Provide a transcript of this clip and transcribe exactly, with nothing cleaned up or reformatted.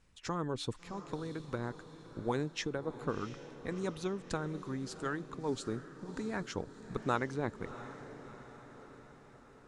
Astronomers have calculated back when it should have occurred, and the observed time agrees very closely with the actual, but not exactly.